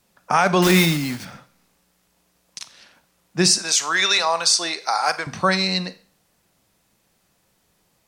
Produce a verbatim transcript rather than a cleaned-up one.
I believe this, this really honestly, I've been praying